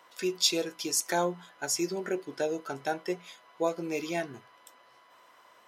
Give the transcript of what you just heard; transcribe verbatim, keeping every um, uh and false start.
Fischer-Dieskau ha sido un reputado cantante wagneriano.